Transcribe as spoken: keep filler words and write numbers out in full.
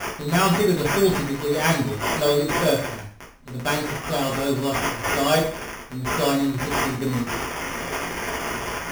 You can now see there's a forty degree angle slowly circling, with the bank of clouds over us to the side and the sky in the sixty beneath.